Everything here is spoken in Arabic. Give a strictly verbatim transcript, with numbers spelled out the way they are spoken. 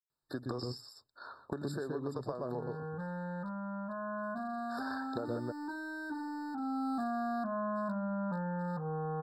قصص كل شيء بقى تطلع من فوق. لا لا لا